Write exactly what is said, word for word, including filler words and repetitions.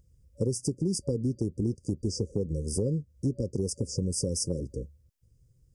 растеклись побитой плиткой пешеходных зон и потрескавшемуся асфальту.